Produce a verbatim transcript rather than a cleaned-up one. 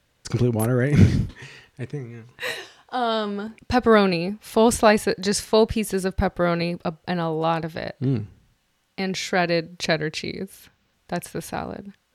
It's complete water, right? I think, yeah. Um, pepperoni, full slice, of, just full pieces of pepperoni uh, and a lot of it. Mm. And shredded cheddar cheese. That's the salad.